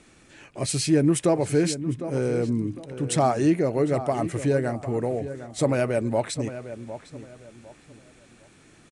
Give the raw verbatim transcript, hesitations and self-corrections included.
Og så siger jeg, nu stopper festen, nu stopper festen. Øhm, du tager ikke og rykker et barn for fjerde gang på et år, så må jeg være den voksne.